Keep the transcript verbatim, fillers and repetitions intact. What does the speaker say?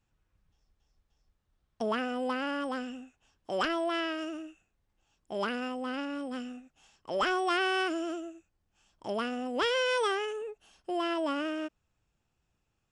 La la la, la la, la la la, la la, la la la, la la.